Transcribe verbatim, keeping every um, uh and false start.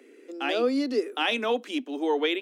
know I, you do. I know people who are waiting